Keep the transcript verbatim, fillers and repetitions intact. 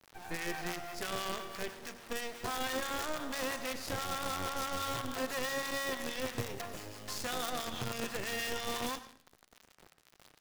तेरी चौखट पे आया मेरे शाम रे, मेरे शाम रे ओ